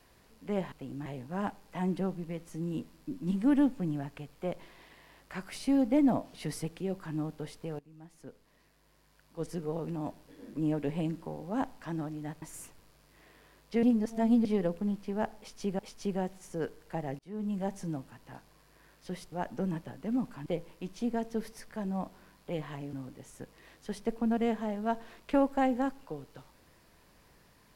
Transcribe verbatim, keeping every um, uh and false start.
で今は誕生日別ににグループに分けて各週での出席を可能としております。ご都合のによる変更は可能になります。じゅうにがつにじゅうろくにちはしちがつからじゅうにがつの方、そしてはどなたでも可能で、いちがつふつかの礼拝のです。そしてこの礼拝は教会学校と